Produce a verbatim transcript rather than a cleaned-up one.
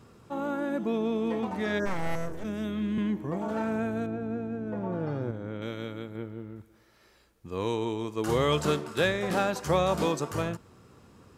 Bible Garden Prayer. Though the world today has troubles aplenty,